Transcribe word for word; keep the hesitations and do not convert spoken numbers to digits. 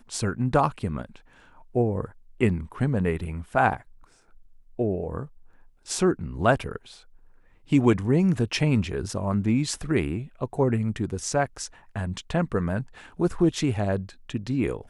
certain document, or incriminating facts, or certain letters. He would ring the changes on these three according to the sex and temperament with which he had to deal.